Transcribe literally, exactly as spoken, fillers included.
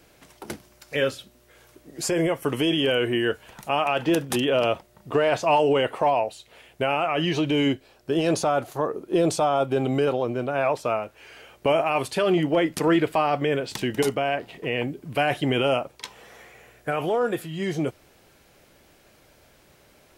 as setting up for the video here, I, I did the uh, grass all the way across. Now I, I usually do the inside, for, inside, then the middle, and then the outside. But I was telling you wait three to five minutes to go back and vacuum it up. And I've learned if you're using the